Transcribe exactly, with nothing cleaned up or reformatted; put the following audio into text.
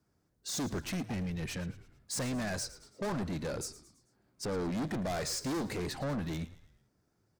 super cheap ammunition, same as Hornady does. So you can buy steel case Hornady